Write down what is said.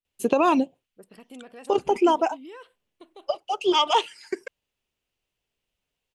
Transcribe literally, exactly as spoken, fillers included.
تبعنا. بس أخدتي المكنسة قُلت ودخلتِ أطلع تطبخي بقى، بيها؟ قُلت أطلع بقى